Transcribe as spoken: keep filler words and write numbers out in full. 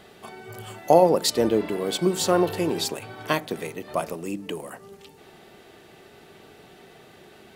All extendo doors move simultaneously, activated by the lead door.